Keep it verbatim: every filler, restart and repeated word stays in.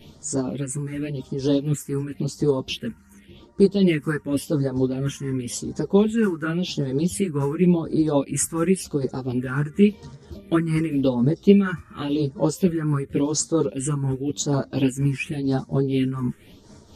za razumevanje književnosti i umetnosti uopšte. Pitanje koje postavljamo u današnjoj emisiji. Također u današnjoj emisiji govorimo i o istorijskoj avangardi, o njenim dometima, ali ostavljamo i prostor za moguća razmišljanja o njenom